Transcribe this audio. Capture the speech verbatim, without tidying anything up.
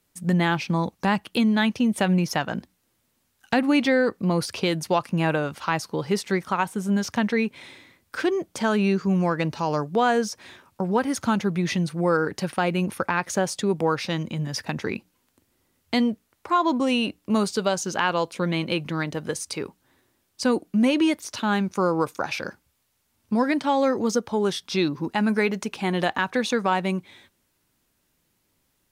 the National back in nineteen seventy-seven. I'd wager most kids walking out of high school history classes in this country couldn't tell you who Morgentaler was or what his contributions were to fighting for access to abortion in this country. And probably most of us as adults remain ignorant of this too. So maybe it's time for a refresher. Morgentaler was a Polish Jew who emigrated to Canada after surviving